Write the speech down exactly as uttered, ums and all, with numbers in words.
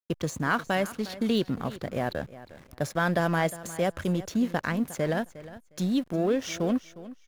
gibt es nachweislich Leben auf der Erde. Das waren damals sehr primitive Einzeller, die wohl schon